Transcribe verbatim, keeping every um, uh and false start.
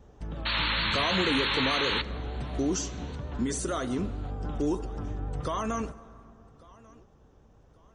காமுடைய குமாரர் கூஷ், மிஸ்ராயிம், பூத், கானான்